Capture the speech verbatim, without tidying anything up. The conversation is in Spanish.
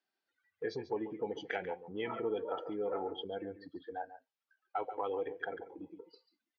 Es un político mexicano, miembro del Partido Revolucionario Institucional, ha ocupado varios cargos políticos.